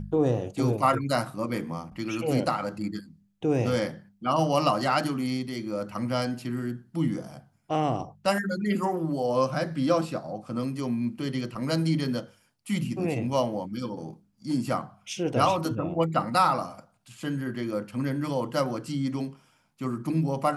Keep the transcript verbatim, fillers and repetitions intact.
对就发生对对，在河北嘛，这个是最是，大的地震。对对，然后我老家就离这个唐山其实不远，啊，但是呢，那时候我还比较小，可能就对这个唐山地震的具体的情对，况我没有印象。是的，然后呢，等是的，我长大了，甚至这个成人之后，在我记忆中，就是中国发生。